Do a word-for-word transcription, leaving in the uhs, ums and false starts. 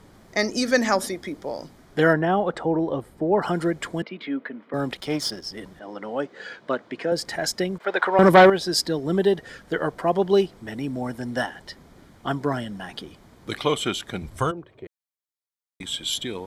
and even healthy people. There are now a total of four hundred twenty-two confirmed cases in Illinois, but because testing for the coronavirus is still limited, there are probably many more than that. I'm Brian Mackey. The closest confirmed case is still